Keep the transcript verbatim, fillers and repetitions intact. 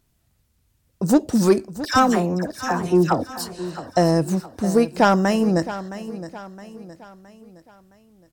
Vous pouvez quand même faire des ventes. Euh, vous pouvez quand même